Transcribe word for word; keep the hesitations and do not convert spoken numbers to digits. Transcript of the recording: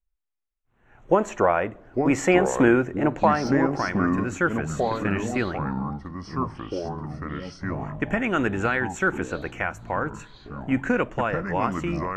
Once dried, Once we sand dried, smooth and apply more primer to the surface to finish sealing. Depending on the desired surface of the cast parts, you could apply a glossy